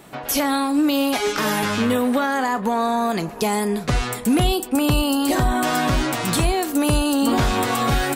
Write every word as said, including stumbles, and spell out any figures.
Tell me I know what I want again. Make me